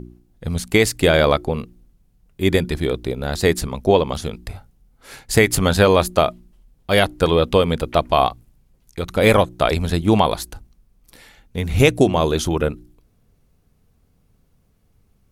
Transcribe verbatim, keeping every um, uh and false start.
esimerkiksi keskiajalla, kun identifioitiin nämä seitsemän kuolemansyntiä. Seitsemän sellaista ajattelua ja toimintatapaa, jotka erottaa ihmisen Jumalasta. Niin hekumallisuuden